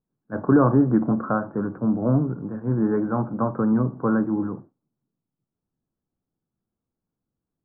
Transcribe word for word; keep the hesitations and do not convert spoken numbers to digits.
La couleur vive du contraste et le ton bronze dérivent des exemples d'Antonio Pollaiuolo.